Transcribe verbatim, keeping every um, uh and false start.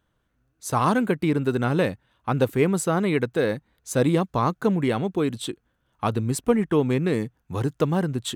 சாரம் கட்டியிருந்ததுனால அந்த ஃபேமஸான இடத்த சரியா பாக்க முடியாம போயிருச்சு, அத மிஸ் பண்ணிட்டோமேனு வருத்தமா இருந்துச்சு.